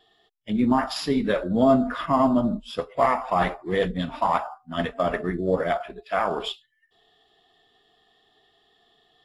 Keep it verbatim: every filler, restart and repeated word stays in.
And you might see that one common supply pipe where it had been hot, ninety-five degree water out to the towers,